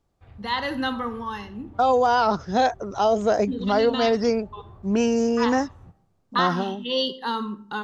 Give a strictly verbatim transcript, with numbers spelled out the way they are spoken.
That is number one. Oh wow! I was like micromanaging, mean. I, uh-huh. I hate um. Uh,